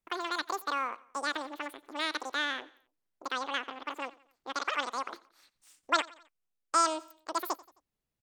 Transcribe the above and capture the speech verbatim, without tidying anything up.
página de la actriz, pero ella también es muy famosa. Es una catirita de cabello enrolado, pero no recuerdo su nombre. No te recuerdo o yo te digo cuál es. Bueno, eh, empieza así.